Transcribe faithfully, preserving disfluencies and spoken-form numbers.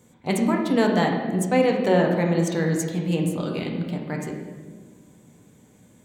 And it's important to note that, in spite of the Prime Minister's campaign slogan, Get Brexit